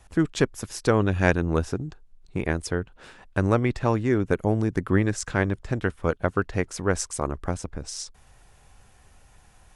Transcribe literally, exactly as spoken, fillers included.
"Threw chips of stone ahead and listened," he answered, "and let me tell you that only the greenest kind of tenderfoot ever takes risks on a precipice."